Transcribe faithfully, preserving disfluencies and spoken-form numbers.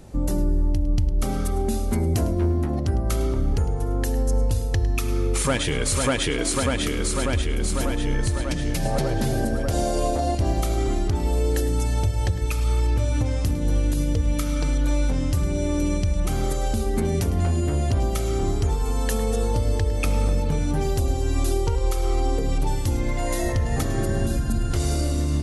Freshest, freshest, freshest, freshest, freshest, freshest, freshest.